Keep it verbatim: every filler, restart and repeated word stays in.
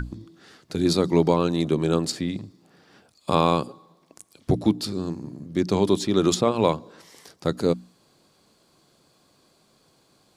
tedy za globální dominancí. A pokud by tohoto cíle dosáhla, tak